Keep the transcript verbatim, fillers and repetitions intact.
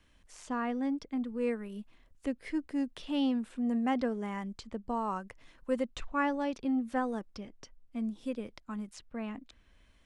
Silent and weary, the cuckoo came from the meadowland to the bog, where the twilight enveloped it and hid it on its branch.